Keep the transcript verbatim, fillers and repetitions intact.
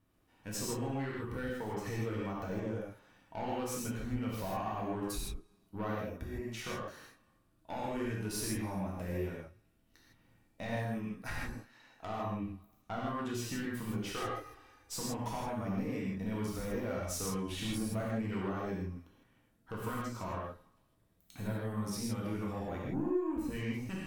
And so the one we were preparing for was Halo y Mataia. All of us in the commune of Va'a were to ride a big truck all the way to the city hall in Mataia. And um, I remember just hearing from the truck someone calling my name, and it was Vera. So she was inviting me to ride in her friend's car. And everyone was, you know, doing the whole like woo thing.